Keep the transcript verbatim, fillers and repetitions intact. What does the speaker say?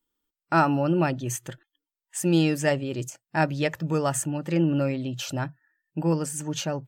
«Амон, магистр. Смею заверить, объект был осмотрен мной лично». Голос звучал